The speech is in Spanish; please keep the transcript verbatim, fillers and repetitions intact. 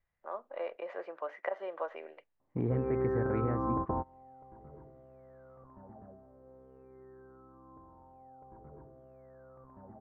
¿no? Eh, eso es impos- casi imposible. Y gente que se ríe así.